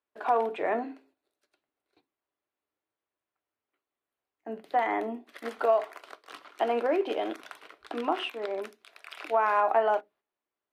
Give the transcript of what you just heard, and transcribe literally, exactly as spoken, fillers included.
cauldron. And then you've got an ingredient, a mushroom. Wow, I love